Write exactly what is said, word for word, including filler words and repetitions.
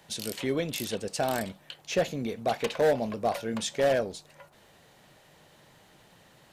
of a few inches at a time, checking it back at home on the bathroom scales.